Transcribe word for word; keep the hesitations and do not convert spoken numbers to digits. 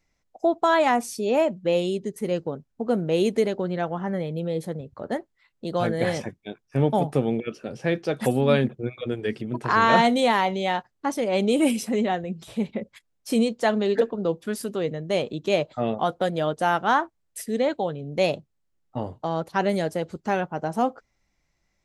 코바야시의 메이드 드래곤 혹은 메이 드래곤이라고 하는 애니메이션이 있거든. 잠깐, 이거는 잠깐. 어 제목부터 뭔가 자- 살짝 거부감이 드는 거는 내 기분 탓인가? 아니야, 아니야. 사실 애니메이션이라는 게 진입 장벽이 조금 높을 수도 있는데 이게 어, 어떤 여자가 드래곤인데 어, 어, 다른 여자의 부탁을 받아서